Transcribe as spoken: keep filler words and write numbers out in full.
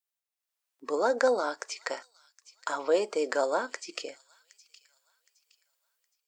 Была галактика, а в этой галактике